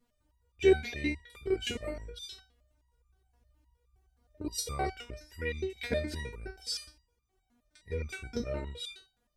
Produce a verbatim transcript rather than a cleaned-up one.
Gently close your eyes. We'll start with three cleansing breaths in through the nose